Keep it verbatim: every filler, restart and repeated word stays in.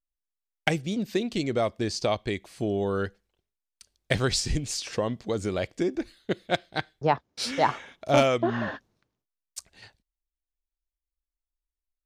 I've been thinking about this topic for ever since Trump was elected. yeah, yeah. um,